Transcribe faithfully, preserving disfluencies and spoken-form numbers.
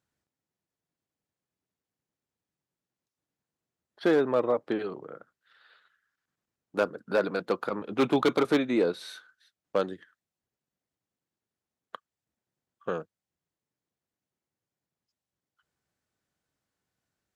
Sí, es más rápido, güey. Dame, dale, me toca. a mí. ¿Tú, tú qué preferirías, Fanny? Ah,